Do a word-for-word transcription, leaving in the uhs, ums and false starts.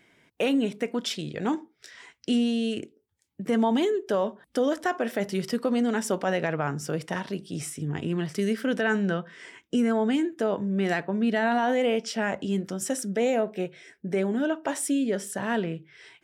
en este cuchillo, ¿no? Y de momento todo está perfecto. Yo estoy comiendo una sopa de garbanzo, está riquísima y me la estoy disfrutando. Y de momento me da con mirar a la derecha y entonces veo que de uno de los pasillos sale